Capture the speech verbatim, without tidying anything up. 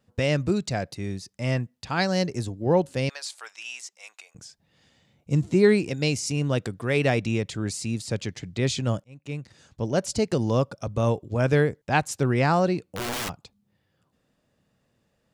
bamboo tattoos, and Thailand is world famous for these inkings. In theory, it may seem like a great idea to receive such a traditional inking, but let's take a look about whether that's the reality or not.